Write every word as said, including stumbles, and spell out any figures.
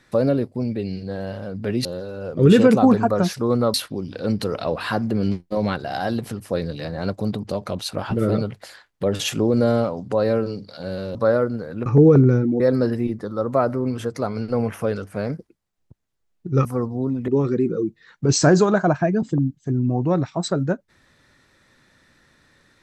فاينل يكون بين آه، باريس، آه، او مش هيطلع ليفربول بين حتى. برشلونة والانتر او حد منهم على الاقل في الفاينل. يعني انا كنت متوقع بصراحة لا، الفاينل برشلونة وبايرن، آه، بايرن، هو الموضوع ريال مدريد، الاربعة دول مش هيطلع منهم الفاينل، فاهم؟ لا، ليفربول. موضوع غريب قوي. بس عايز اقول لك على حاجه في ال- في الموضوع اللي حصل ده.